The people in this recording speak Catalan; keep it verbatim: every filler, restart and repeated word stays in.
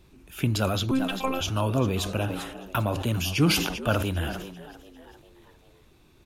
fins a les vuit o les nou del vespre, amb el temps just per dinar.